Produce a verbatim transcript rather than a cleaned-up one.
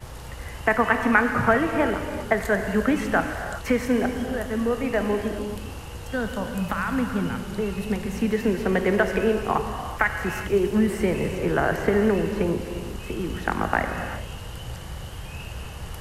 Der går rigtig mange kolde hænder, altså jurister, til sådan at finde ud af, hvad må vi, hvad må vi ikke. I stedet for varme hænder, hvis man kan sige det sådan, som er dem, der skal ind og faktisk øh, udsendes eller sælge nogle ting til E U-samarbejdet.